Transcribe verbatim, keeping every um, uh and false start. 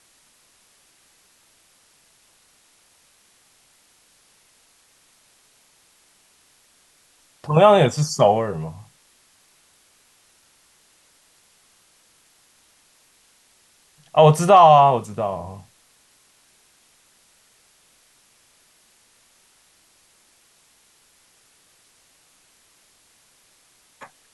同样也是首尔吗？啊，我知道啊，我知道啊。